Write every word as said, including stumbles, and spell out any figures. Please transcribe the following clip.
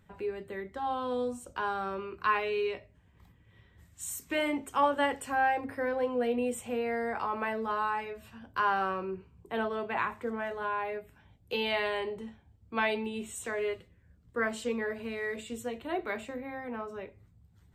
happy with their dolls. Um, I spent all that time curling Lainey's hair on my live um, and a little bit after my live, and my niece started brushing her hair. She's like, can I brush her hair? And I was like,